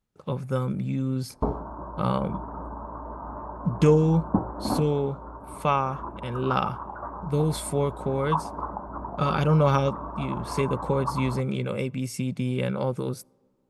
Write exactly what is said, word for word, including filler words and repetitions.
of them use um, do, so, fa, and la. Those four chords. Uh, I don't know how you say the chords using, you know, A, B, C, D, and all those